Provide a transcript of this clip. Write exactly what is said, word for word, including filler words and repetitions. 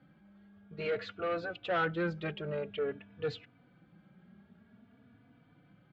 The explosive charges detonated, destroying